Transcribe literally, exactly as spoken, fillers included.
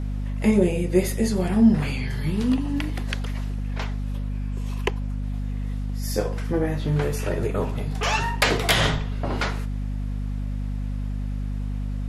Anyway, this is what I'm wearing. So my bathroom is slightly open.